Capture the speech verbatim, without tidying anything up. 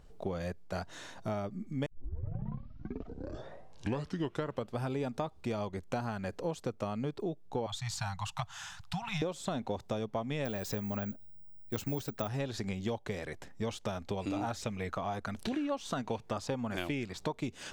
joukkue, että ää, me... Lähtikö Kärpät vähän liian takki auki tähän, että ostetaan nyt ukkoa sisään, koska tuli jossain kohtaa jopa mieleen semmoinen, jos muistetaan Helsingin Jokerit jostain tuolta mm. S M-liigan aikana, tuli jossain kohtaa semmoinen Joo. fiilis. Toki